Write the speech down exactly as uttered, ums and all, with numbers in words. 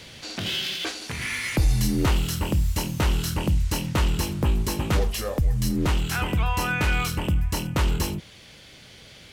Watch out. I'm going up.